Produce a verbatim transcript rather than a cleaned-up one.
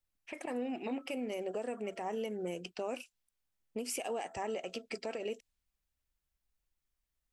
فكرة مم- ممكن نجرب نتعلم جيتار. نفسي أوي أتعلم أجيب جيتار إلكتريك.